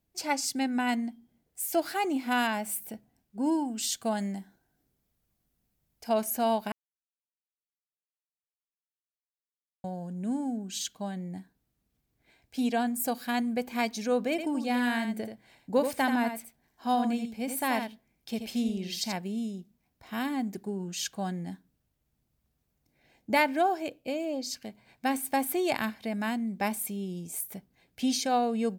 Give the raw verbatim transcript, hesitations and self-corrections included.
چشم من سخنی هست گوش کن. تا ساغر نوش کن. پیران سخن به تجربه گویند، گفتمت هان ای پسر که پیر شوی پند گوش کن. در راه عشق وسوسه اهرمن بسی است، پیش آی و